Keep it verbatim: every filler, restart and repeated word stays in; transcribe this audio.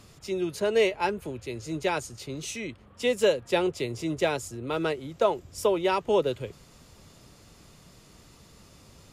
进入车内安抚碱性驾驶情绪，接着将碱性驾驶慢慢移动受压迫的腿。